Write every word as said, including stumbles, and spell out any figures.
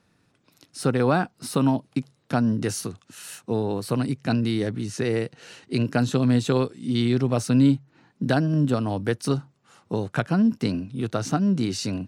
それはその一環です。その一環でやびせ印鑑証明書ゆるばすに男女の別かかんてんゆたさんでしん